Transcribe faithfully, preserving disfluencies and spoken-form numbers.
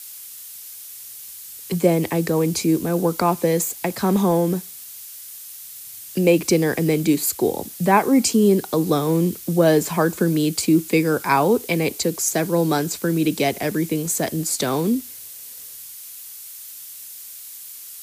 Then I go into my work office, I come home, make dinner, and then do school. That routine alone was hard for me to figure out, and it took several months for me to get everything set in stone.